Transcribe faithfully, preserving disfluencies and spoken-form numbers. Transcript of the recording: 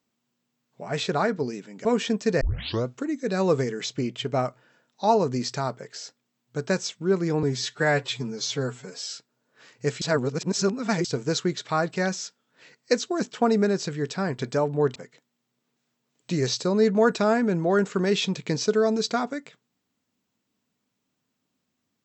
Why should I believe in God? Devotion today, a pretty good elevator speech about all of these topics, but that's really only scratching the surface. If you have listened to the face of this week's podcast, it's worth twenty minutes of your time to delve more into it. Do you still need more time and more information to consider on this topic?